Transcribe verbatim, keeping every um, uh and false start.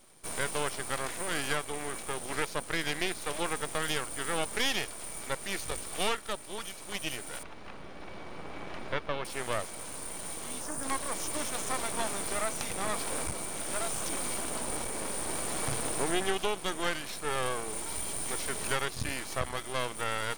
Это очень хорошо, и я думаю, что уже с апреля месяца можно контролировать. Уже в апреле написано, сколько будет выделено. Это очень важно. И еще один вопрос. Что сейчас самое главное для России, на ваш взгляд? Для России? Ну, мне неудобно говорить, что значит, для России самое главное